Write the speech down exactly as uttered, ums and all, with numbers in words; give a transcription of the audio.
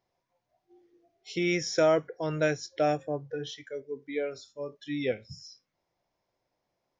He served on the staff of the Chicago Bears for three years.